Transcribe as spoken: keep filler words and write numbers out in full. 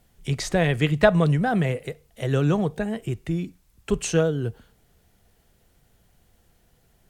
et que c'était un véritable monument, mais elle a longtemps été toute seule.